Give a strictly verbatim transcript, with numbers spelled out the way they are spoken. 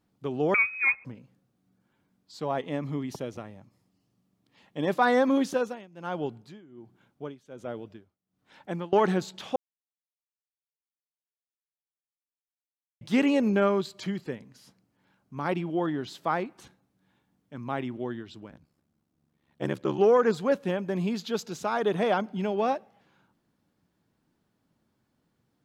The Lord made me, so I am who he says I am. And if I am who he says I am, then I will do what he says I will do. And the Lord has told Gideon knows two things. Mighty warriors fight, and mighty warriors win. And if the Lord is with him, then he's just decided, hey, I'm, you know what?